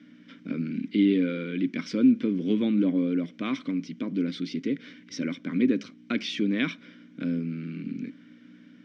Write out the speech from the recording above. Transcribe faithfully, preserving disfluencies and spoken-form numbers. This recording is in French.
Euh, et euh, les personnes peuvent revendre leur, leur part quand ils partent de la société. Et ça leur permet d'être actionnaires. Euh,